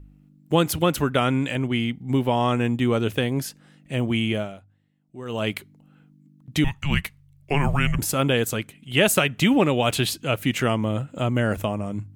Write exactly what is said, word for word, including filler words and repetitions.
once once we're done and we move on and do other things, and we uh, we're like, do like on a random Sunday, it's like, yes, I do want to watch a, a Futurama uh, marathon on